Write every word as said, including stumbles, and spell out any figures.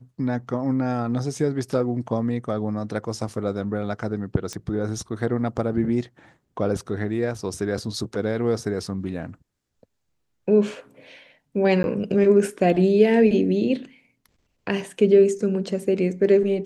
Una, co- una, no sé si has visto algún cómic o alguna otra cosa fuera de Umbrella Academy, pero si pudieras escoger una para vivir, ¿cuál escogerías? ¿O serías un superhéroe o serías un villano? Uf, bueno, me gustaría vivir. Ah, es que yo he visto muchas series, pero